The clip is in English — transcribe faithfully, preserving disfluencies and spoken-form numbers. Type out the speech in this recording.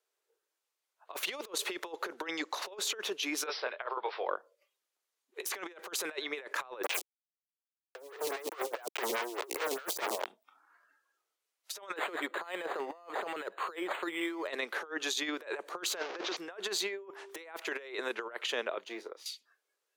A few of those people could bring you closer to Jesus than ever before. It's going to be that person that you meet at college, in a nursing home. Someone that shows you kindness and love, someone that prays for you and encourages you, that, that person that just nudges you day after day in the direction of Jesus.